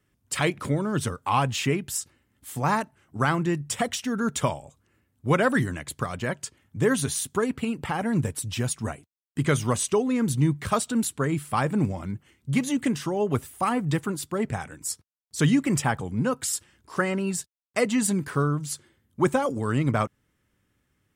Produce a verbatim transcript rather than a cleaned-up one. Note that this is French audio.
Tight corners or odd shapes? Flat, rounded, textured, or tall? Whatever your next project, there's a spray paint pattern that's just right. Because Rust-Oleum's new Custom Spray five in one gives you control with five different spray patterns. So you can tackle nooks, crannies, edges, and curves without worrying about